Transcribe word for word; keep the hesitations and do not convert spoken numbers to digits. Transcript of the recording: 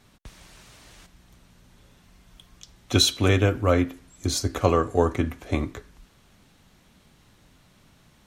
Displayed at right is the color orchid pink.